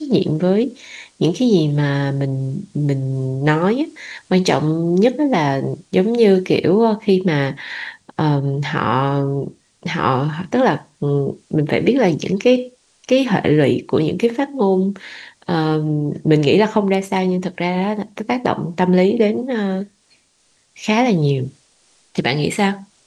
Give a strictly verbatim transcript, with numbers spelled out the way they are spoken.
nhiệm với những cái gì mà mình mình nói á. Quan trọng nhất á là, giống như, kiểu, ơ, khi mà, ờm, họ họ tức là, ừm, mình phải biết là những cái cái hệ lụy của những cái phát ngôn, ờm, mình nghĩ là không ra sao nhưng thực ra á nó tác động tâm lý đến, ơ, khá là nhiều. Thì bạn nghĩ sao?